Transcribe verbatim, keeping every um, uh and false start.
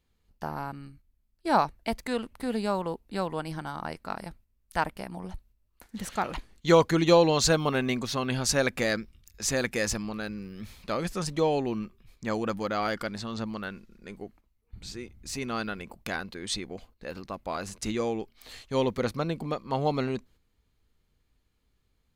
Mutta, joo, että kyllä, kyllä joulu, joulu on ihanaa aikaa ja tärkeä mulle. Mites Kalle? Joo, kyllä joulu on semmoinen, niin kuin se on ihan selkeä, selkeä semmoinen, tai oikeastaan se joulun ja uuden vuoden aika, niin se on semmoinen, niin kuin, si, siinä aina niin kuin kääntyy sivu tietyllä tapaa. Ja sitten se joulu, joulupyrässä, mä, niin kuin, mä, mä huomannut nyt